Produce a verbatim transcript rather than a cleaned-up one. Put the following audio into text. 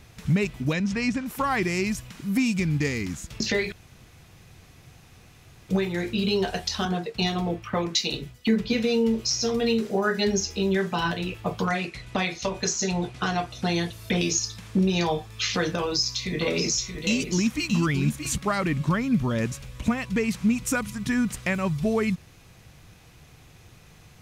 Make Wednesdays and Fridays vegan days. It's very when you're eating a ton of animal protein, you're giving so many organs in your body a break by focusing on a plant-based meal for those two days. Two days. Eat leafy Eat greens, leafy. sprouted grain breads, plant-based meat substitutes, and avoid